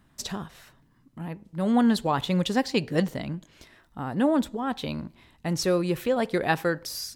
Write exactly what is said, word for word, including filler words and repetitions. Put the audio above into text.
It's tough, right? No one is watching, which is actually a good thing. Uh, no one's watching. And so you feel like your efforts